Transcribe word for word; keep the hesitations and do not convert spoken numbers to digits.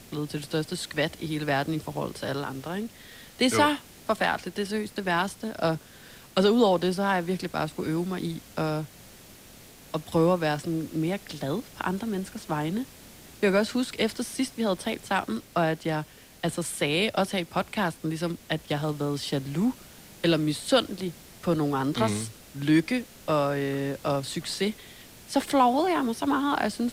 blevet til det største skvat i hele verden i forhold til alle andre, ikke? Det er jo. Så forfærdeligt. Det er seriøst det værste. Og, og så ud over det, så har jeg virkelig bare skulle øve mig i at, at prøve at være sådan mere glad på andre menneskers vegne. Jeg kan også huske, efter sidst vi havde talt sammen, og at jeg altså sagde, også her i podcasten, ligesom, at jeg havde været jaloux eller misundelig på nogle andres mm. lykke og, øh, og succes, så flovede jeg mig så meget, og jeg synes